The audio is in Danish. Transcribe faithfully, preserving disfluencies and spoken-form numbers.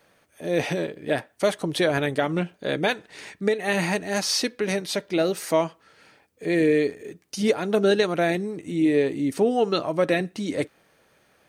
øh, ja, først kommenterer, at han er en gammel øh, mand, men at han er simpelthen så glad for øh, de andre medlemmer, der er inde i, øh, i forummet, og hvordan de er